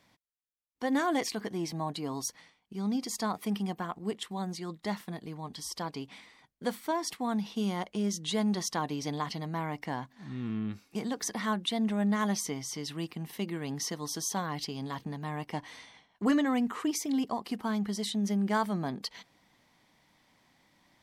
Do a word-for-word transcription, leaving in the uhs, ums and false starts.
But now let's look at these modules. You'll need to start thinking about which ones you'll definitely want to study. The first one here is Gender Studies in Latin America. Mm. It looks at how gender analysis is reconfiguring civil society in Latin America. Women are increasingly occupying positions in government.